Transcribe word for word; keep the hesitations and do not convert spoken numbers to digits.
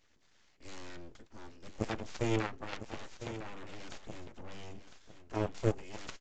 and um, if we have a fan, if we have a fan on E S P N three, go to the